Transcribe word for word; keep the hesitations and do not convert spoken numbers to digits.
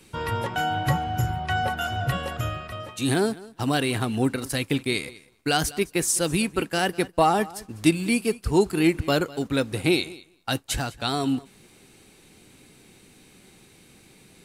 जी हाँ, हमारे यहाँ मोटरसाइकिल के प्लास्टिक के सभी प्रकार के पार्ट्स दिल्ली के थोक रेट पर उपलब्ध हैं। अच्छा काम